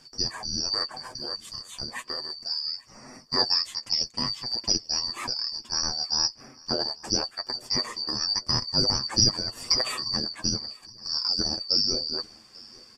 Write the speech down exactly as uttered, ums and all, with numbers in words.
och förvånad och förvånad solstäder. Jag minns inte någonting som att de var så irriterade. Jag hade tolkat den flashen där inne. Jag hade tolkat den flashen där inne. Ja, ja, ja.